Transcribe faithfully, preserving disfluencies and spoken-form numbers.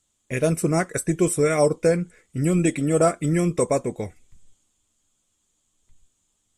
Erantzunak ez dituzue aurten inondik inora inon topatuko.